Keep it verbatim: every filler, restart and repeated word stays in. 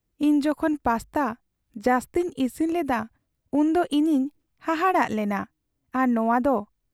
ᱤᱧ ᱡᱚᱠᱷᱚᱱ ᱯᱟᱥᱛᱟ ᱡᱟᱹᱥᱛᱤᱧ ᱤᱥᱤᱱ ᱞᱮᱫᱟ ᱩᱱᱫᱚ ᱤᱧᱤᱧ ᱦᱟᱦᱟᱲᱟᱜ ᱞᱮᱱᱟ ᱟᱨ ᱱᱚᱶᱟ ᱫᱚ